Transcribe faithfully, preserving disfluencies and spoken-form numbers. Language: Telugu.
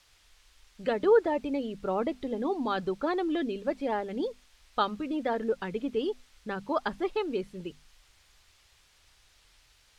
గడువు దాటిన ఈ ప్రాడక్టులను మా దుకాణంలో నిల్వ చేయాలని పంపిణీదారులు అడిగితే నాకు అసహ్యం వేసింది.